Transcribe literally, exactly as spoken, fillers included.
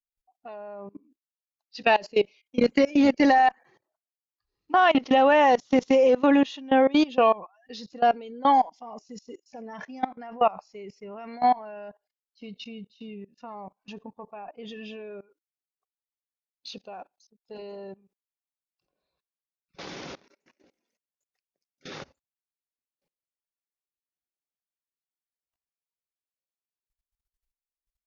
Euh, je sais pas, c'est, il était, il était là, non, il était là, ouais, c'est c'est evolutionary, genre, j'étais là, mais non, enfin, c'est, c'est- ça n'a rien à voir, c'est c'est vraiment, euh, tu, tu, tu, enfin, je comprends pas, et je, je, je sais pas, c'était,